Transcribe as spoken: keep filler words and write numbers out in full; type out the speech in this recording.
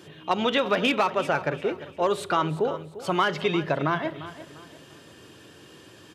अब मुझे वहीं वापस आकर के और उस काम को समाज के लिए करना है।